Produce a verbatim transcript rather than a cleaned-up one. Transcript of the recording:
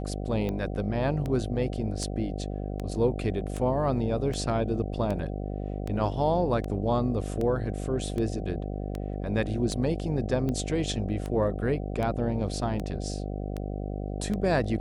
explained that the man who was making the speech was located far on the other side of the planet, in a hall like the one the four had first visited, and that he was making the demonstration before a great gathering of scientists. "Too bad you